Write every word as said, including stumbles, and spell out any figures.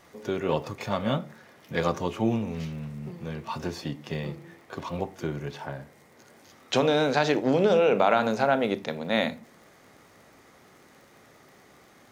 것들을 어떻게 하면 내가 더 좋은 운을 받을 수 있게 그 방법들을 잘. 저는 사실 운을 말하는 사람이기 때문에